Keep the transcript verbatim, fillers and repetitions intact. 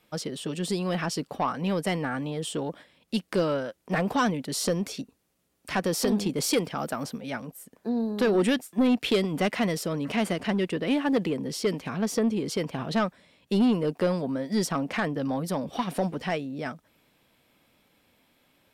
写的书，就是因为它是跨，你有在拿捏说一个男跨女的身体，他的身体的线条长什么样子。嗯，对，我觉得那一篇你在看的时候，你开始来看就觉得，哎，他的脸的线条，他的身体的线条好像隐隐的跟我们日常看的某一种画风不太一样。